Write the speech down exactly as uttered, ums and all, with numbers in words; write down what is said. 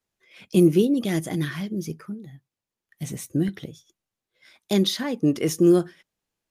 In weniger als einer halben Sekunde. Es ist möglich. Entscheidend ist nur